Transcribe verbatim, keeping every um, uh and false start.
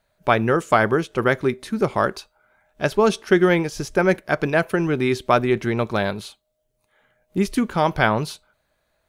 by nerve fibers directly to the heart, as well as triggering systemic epinephrine release by the adrenal glands. These two compounds